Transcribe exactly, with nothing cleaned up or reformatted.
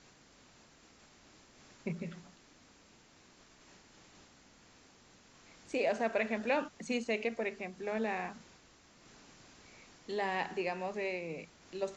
Sí, o sea, por ejemplo, sí sé que, por ejemplo, la, la, digamos, de los